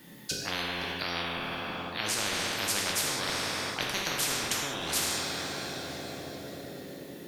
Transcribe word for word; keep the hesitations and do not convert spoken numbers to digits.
And uh, as I as I got sober, I picked up certain tools